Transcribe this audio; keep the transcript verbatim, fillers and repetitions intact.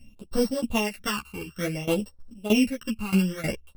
The prison passed scot-free for a moment, then he took the palm and raped.